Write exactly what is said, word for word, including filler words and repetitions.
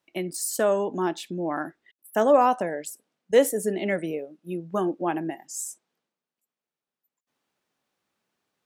and so much more. Fellow authors, this is an interview you won't want to miss.